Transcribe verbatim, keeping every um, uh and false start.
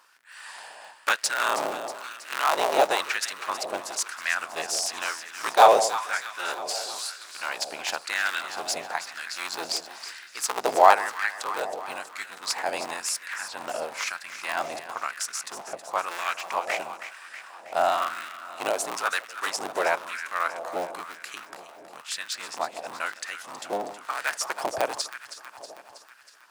But um, you know, I think the other interesting consequences come out of this, you know, regardless of the fact that, you know, it's being shut down and it's obviously impacting those users, it's sort of the wider impact of it. You know, if Google's having this pattern of shutting down these products that still have quite a large adoption, um, you know, it's things like they've recently brought out a new product called Google Keep, which essentially is like a note-taking tool. Uh, that's the competitor.